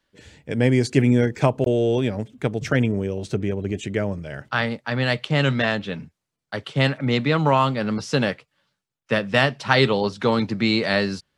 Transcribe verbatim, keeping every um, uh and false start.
And maybe it's giving you a couple, you know, a couple training wheels to be able to get you going there. I, I mean, I can't imagine. I can't, maybe I'm wrong and I'm a cynic, that that title is going to be as